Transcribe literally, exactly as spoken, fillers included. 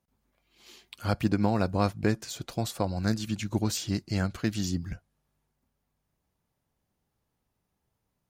Rapidement, la brave bête se transforme en individu grossier et imprévisible.